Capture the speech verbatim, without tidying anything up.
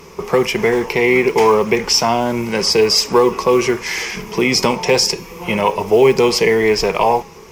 approach a barricade or a big sign that says road closure, please don't test it. You know, avoid those areas at all